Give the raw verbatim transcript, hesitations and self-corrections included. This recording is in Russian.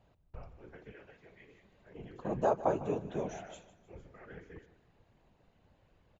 когда пойдет дождь?